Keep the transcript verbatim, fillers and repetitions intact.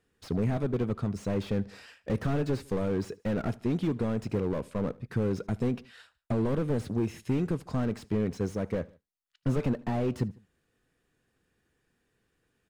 So we have a bit of a conversation. It kind of just flows, and I think you're going to get a lot from it, because I think a lot of us, we think of client experience as like a as like an A to